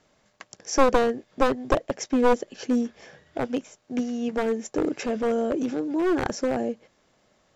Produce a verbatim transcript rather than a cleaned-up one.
so then then that experience actually uh, makes me wants to travel even more lah so I